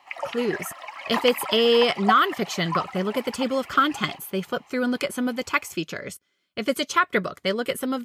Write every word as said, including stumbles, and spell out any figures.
clues. If it's a nonfiction book, they look at the table of contents. They flip through and look at some of the text features. If it's a chapter book, they look at some of